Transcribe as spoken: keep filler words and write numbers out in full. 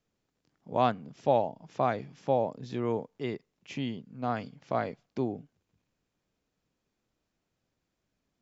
one four five four zero eight three nine five two